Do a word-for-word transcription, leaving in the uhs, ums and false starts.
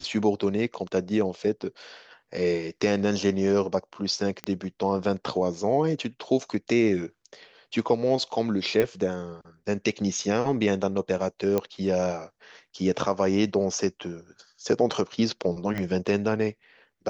subordonné, comme tu as dit, en fait, tu es un ingénieur, bac plus cinq débutant à vingt-trois ans, et tu te trouves que t'es, euh, tu commences comme le chef d'un d'un technicien ou bien d'un opérateur qui a, qui a travaillé dans cette, euh, cette entreprise pendant une vingtaine d'années.